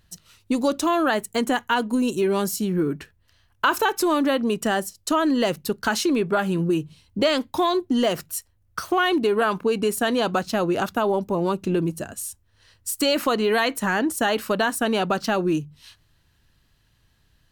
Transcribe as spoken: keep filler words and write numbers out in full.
you go turn right, enter Aguiyi Ironsi Road. After two hundred meters, turn left to Kashim Ibrahim Way. Then come left, climb the ramp wey dey Sani Abacha Way after one point one kilometers. Stay for the right hand side for that Sani Abacha Way.